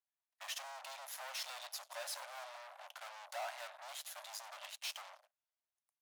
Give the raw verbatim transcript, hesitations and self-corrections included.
Wir stimmen gegen Vorschläge zur Preiserhöhung und können daher nicht für diesen Bericht stimmen.